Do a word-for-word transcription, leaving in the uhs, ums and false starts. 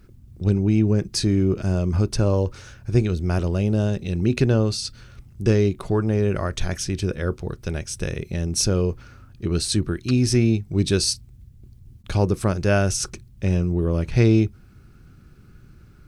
when we went to um, hotel, I think it was Madalena in Mykonos, they coordinated our taxi to the airport the next day. And so it was super easy. We just called the front desk and we were like, hey,